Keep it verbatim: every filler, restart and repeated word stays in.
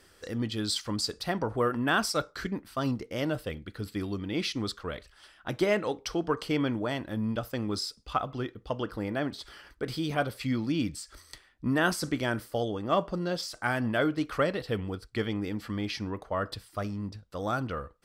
images from September where NASA couldn't find anything because the illumination was correct. Again, October came and went and nothing was public, publicly announced, but he had a few leads. NASA began following up on this, and now they credit him with giving the information required to find the lander.